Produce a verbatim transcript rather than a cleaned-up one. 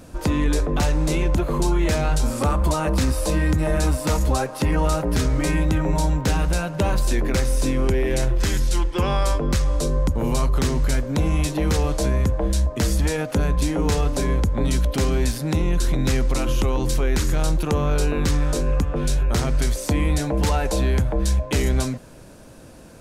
Они дохуя, заплати сильнее, заплатила ты минимум. Да-да-да, все красивые. Ты сюда. Вокруг одни идиоты и светодиоды. Никто из них не прошел фейс-контроль. А ты в синем платье и нам